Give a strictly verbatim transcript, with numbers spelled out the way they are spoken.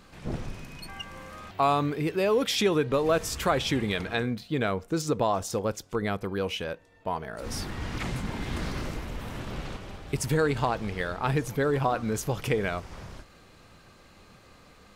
Um, they look shielded, but let's try shooting him. And, you know, this is a boss, so let's bring out the real shit. Bomb arrows. It's very hot in here. It's very hot in this volcano.